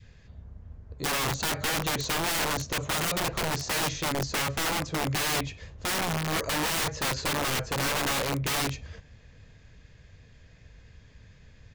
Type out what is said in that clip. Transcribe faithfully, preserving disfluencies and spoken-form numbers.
you know, psychologists, online and stuff, we're having a conversation. So if I want to engage, if I'm a writer, songwriter, and I want to engage